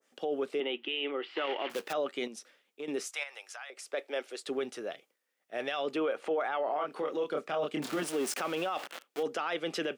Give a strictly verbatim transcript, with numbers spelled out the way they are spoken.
pull within a game or so of the Pelicans in the standings. I expect Memphis to win today. And that'll do it for our On-Court Look of Pelicans Grizzlies. Coming up, we'll dive into the